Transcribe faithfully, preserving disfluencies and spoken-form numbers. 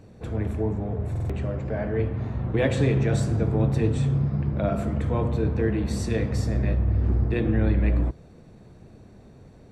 twenty-four volt charge battery. We actually adjusted the voltage uh, from twelve to thirty-six, and it didn't really make a